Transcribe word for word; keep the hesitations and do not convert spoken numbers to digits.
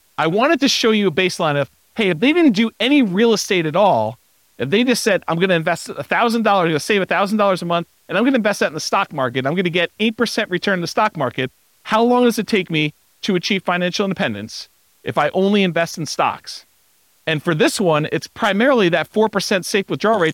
I wanted to show you a baseline of, hey, if they didn't do any real estate at all, if they just said, I'm going to invest one thousand dollars, I'm going to save one thousand dollars a month, and I'm going to invest that in the stock market, I'm going to get eight percent return in the stock market, how long does it take me to achieve financial independence if I only invest in stocks? And for this one, it's primarily that four percent safe withdrawal rate.